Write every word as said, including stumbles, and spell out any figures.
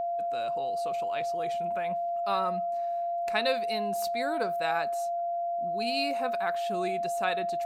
with the whole social isolation thing. Um, kind of in spirit of that, we have actually decided to